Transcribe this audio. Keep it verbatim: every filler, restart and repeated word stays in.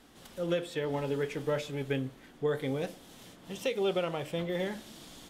Ellipse here, one of the richer brushes we've been working with. I just take a little bit on my finger here.